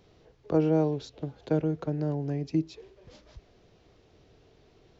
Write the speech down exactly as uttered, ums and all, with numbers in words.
пожалуйста второй канал найдите